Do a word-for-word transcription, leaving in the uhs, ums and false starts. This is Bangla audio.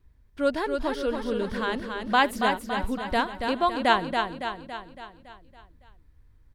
প্রধান ফসল হল ধান, বাজরা, ভুট্টা এবং ডাল।